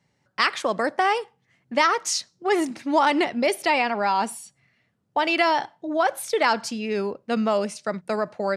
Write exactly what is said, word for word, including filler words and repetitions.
Actual birthday? That was one Miss Diana Ross. Juanita, what stood out to you the most from the report?